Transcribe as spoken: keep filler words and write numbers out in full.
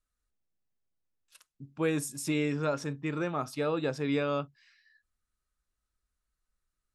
Pues sí, o sea, sentir demasiado ya sería